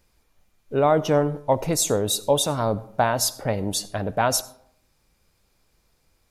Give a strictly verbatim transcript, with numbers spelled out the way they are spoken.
Larger orchestras also have bass prims and bass